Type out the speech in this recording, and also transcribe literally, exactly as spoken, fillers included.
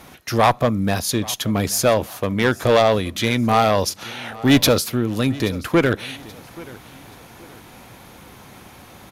Drop a message to myself, Amir Kalali, Jane Miles. Reach us through LinkedIn, Twitter,